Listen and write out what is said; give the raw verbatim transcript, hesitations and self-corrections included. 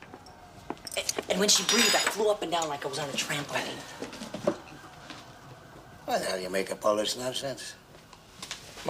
And when she breathed, I flew up and down like I was on a trampoline. What the hell, you make up all this nonsense?